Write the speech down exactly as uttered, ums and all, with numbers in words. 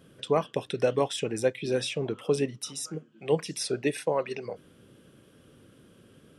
L'interrogatoire porte d'abord sur des accusations de prosélytisme, dont il se défend habilement.